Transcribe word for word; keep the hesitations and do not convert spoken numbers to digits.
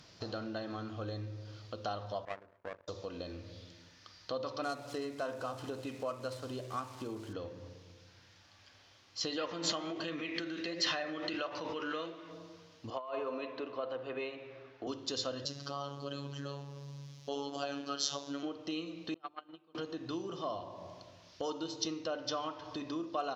দণ্ডায়মান হলেন ও তার কপালে স্পর্শ করলেন। ততক্ষণাতে তার গাফিলতির পর্দা সরিয়ে আঁতকে উঠল। সে যখন সম্মুখে মৃত্যুদূতের ছায়ামূর্তি লক্ষ্য করল, ভয় ও মৃত্যুর কথা ভেবে উচ্চস্বরে চিৎকার করে উঠল, ও ভয়ঙ্কর স্বপ্নমূর্তি, তুই আমার নিকট হতে দূর হ। ও দুশ্চিন্তার জট, তুই দূর পালা।